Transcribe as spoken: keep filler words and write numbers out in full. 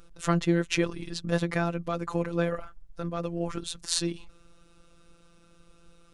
The frontier of Chile is better guarded by the Cordillera than by the waters of the sea.